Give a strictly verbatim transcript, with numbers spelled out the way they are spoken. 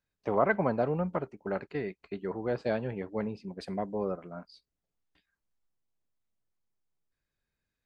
Te voy a recomendar uno en particular que, que yo jugué hace años y es buenísimo, que se llama Borderlands.